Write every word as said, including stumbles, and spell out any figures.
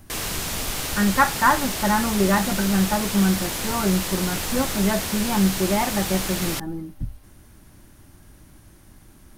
En cap cas estaran obligats a presentar documentació o informació que ja estigui en poder d'aquest Ajuntament.